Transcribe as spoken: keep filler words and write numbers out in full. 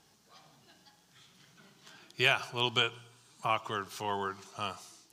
Yeah, a little bit awkward forward, huh?